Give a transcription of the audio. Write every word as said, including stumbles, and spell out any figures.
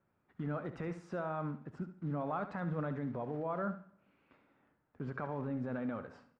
You know, it tastes, um, it's, you know, a lot of times when I drink bubble water, there's a couple of things that I notice.